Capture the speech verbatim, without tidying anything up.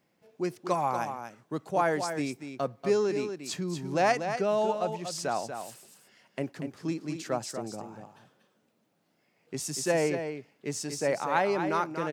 with God requires the ability to let go of yourself and completely trust in God. Is to say, is to say, I am not going